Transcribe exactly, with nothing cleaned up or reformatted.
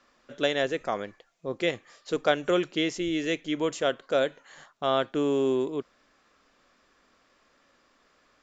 line as a comment. Okay, so control K C is a keyboard shortcut uh, to